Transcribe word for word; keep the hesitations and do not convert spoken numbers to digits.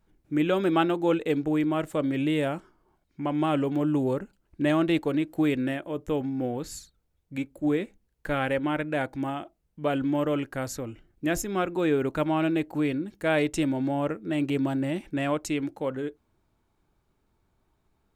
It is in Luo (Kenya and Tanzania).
Milome manogol e mbui mar familia mamalo moluor ne ondiko ni Queen ne otho mos gi kwe kare mar dak ma Balmoral Castle. Nyasi mar goyo erokamano ne Queen ka itimo mor ne ngimane ne otim kod